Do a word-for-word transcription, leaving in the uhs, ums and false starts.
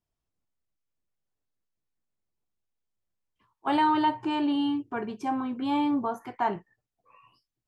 Hola, hola Kelly, por dicha muy bien, ¿vos qué tal?